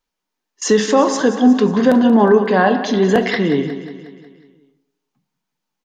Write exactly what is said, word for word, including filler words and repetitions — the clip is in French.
Ces forces répondent au gouvernement local qui les a créées.